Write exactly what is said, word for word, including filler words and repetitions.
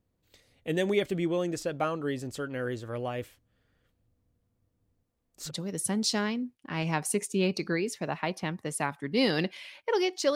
And then we have to be willing to set boundaries in certain areas of our life. Enjoy the sunshine. I have sixty-eight degrees for the high temp this afternoon. It'll get chilly